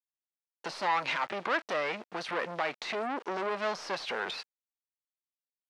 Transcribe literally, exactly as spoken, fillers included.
The song Happy Birthday was written by two Louisville sisters.